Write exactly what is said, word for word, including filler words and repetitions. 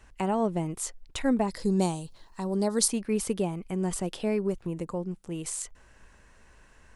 At all events, turn back who may, I will never see Greece again unless I carry with me the Golden Fleece.